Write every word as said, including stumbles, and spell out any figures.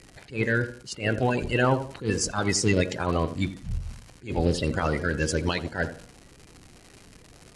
spectator standpoint, you know, because obviously, like, I don't know, you people listening probably heard this, like Mike McCarthy